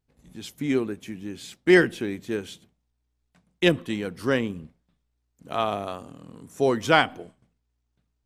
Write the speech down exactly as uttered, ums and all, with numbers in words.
you just feel that you're just spiritually just empty or drained. Uh, for example,